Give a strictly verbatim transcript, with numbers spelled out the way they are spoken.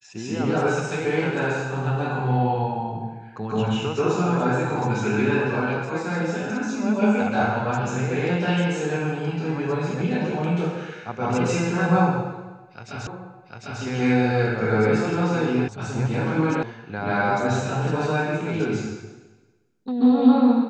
Sí, a Sí, a veces veces sé que te das con tanta como como como chistoso, a chistoso, a veces veces como como que que se se olvida olvida de de todas todas las las cosas y cosas, y dice: dice: "Ah, "Ah, sí, sí, me voy voy a a pintar", pintar, nomás no se sé, pinta y se ve bonito, y igual dice: "Mira, qué bonito, apareció de nuevo". Así así Así que, que, pero pero eso sí pasa y hace un tiempo igual, la cosa es bastante pasada de filtro y eso. Ujú.